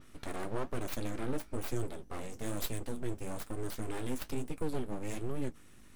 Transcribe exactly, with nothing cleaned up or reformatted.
Nicaragua para celebrar la expulsión del país de doscientos veintidós connacionales críticos del gobierno y